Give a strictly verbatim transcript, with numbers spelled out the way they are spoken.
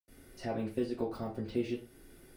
It's having physical confrontation.